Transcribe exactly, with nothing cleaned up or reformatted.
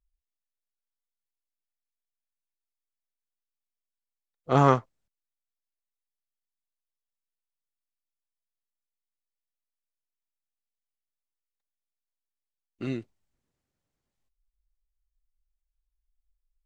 اها. امم.